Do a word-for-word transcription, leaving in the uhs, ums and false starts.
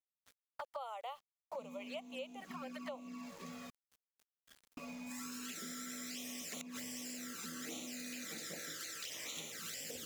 அப்பாடா, ஒரு வழியா தியேட்டருக்கு வந்துட்டோம்.